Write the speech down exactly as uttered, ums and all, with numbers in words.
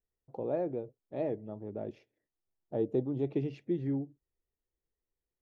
colega, é, na verdade. Aí teve um dia que a gente pediu.